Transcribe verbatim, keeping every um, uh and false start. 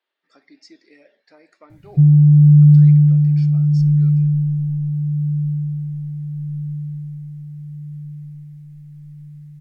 praktiziert er Taekwondo und trägt dort den schwarzen Gürtel.